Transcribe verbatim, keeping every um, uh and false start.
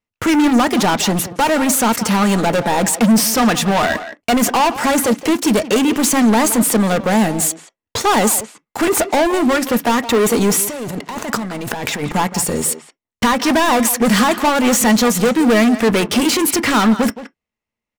premium luggage options, buttery soft Italian leather bags, and so much more. And is all priced at fifty to eighty percent less than similar brands. Plus, Quince only works with factories that use safe and ethical manufacturing practices. Pack your bags with high-quality essentials you'll be wearing for vacations to come with